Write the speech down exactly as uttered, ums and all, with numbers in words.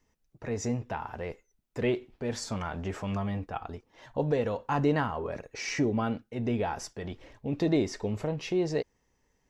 presentare tre personaggi fondamentali, ovvero Adenauer, Schumann e De Gasperi, un tedesco, un francese